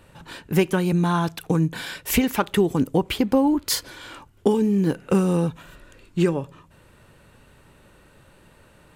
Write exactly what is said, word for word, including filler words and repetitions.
Weg je maat on veel factoren opgebouwd. En uh, ja.